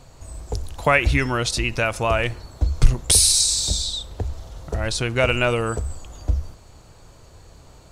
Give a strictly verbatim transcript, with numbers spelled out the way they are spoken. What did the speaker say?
Quite humorous to eat that fly. Alright, so we've got another